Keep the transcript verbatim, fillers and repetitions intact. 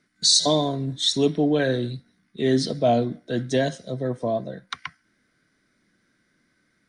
The song "Slip Away" is about the death of her father.